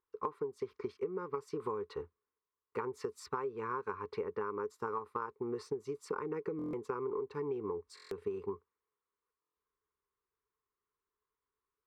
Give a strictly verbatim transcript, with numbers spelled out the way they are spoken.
offensichtlich immer, was sie wollte. Ganze zwei Jahre hatte er damals darauf warten müssen, sie zu einer gemeinsamen Unternehmung zu bewegen.